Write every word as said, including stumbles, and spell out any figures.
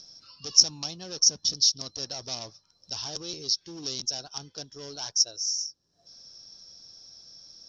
With some minor exceptions noted above, the highway is two lanes and uncontrolled access.